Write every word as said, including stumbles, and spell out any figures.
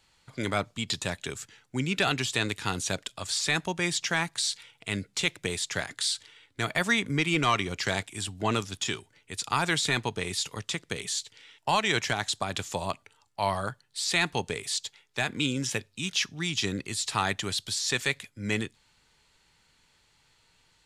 Talking about Beat Detective, we need to understand the concept of sample-based tracks and tick-based tracks. Now, every MIDI and audio track is one of the two. It's either sample-based or tick-based. Audio tracks, by default, are sample-based. That means that each region is tied to a specific minute